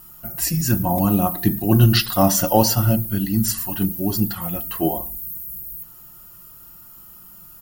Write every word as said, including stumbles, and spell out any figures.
An Ziesemauer lag die Brunnenstraße außerhalb Berlins vor dem Rosenthaler Tor.